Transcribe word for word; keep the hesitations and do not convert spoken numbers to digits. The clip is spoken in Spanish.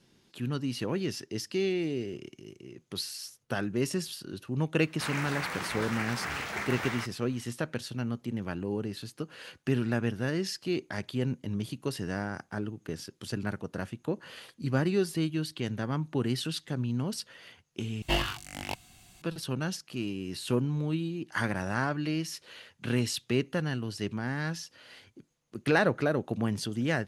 que uno dice, oye, es, es que, eh, pues tal vez es, uno cree que son malas personas, cree que dices, oye, si esta persona no tiene valores o esto, pero la verdad es que aquí en, en México se da algo que es pues el narcotráfico y varios de ellos que andaban por esos caminos, eh, personas que son muy agradables, respetan a los demás, claro, claro, como en su día